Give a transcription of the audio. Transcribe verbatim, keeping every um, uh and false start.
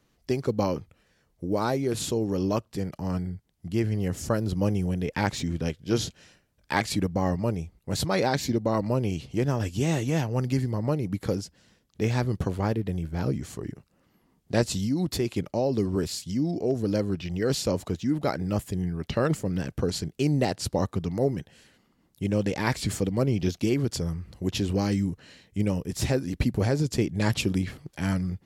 think about why you're so reluctant on giving your friends money when they ask you, like, just ask you to borrow money. When somebody asks you to borrow money, you're not like, yeah, yeah, I want to give you my money, because they haven't provided any value for you. That's you taking all the risks, you over leveraging yourself, because you've got nothing in return from that person in that spark of the moment. You know, they asked you for the money, you just gave it to them, which is why you, you know, it's hes- people hesitate naturally. And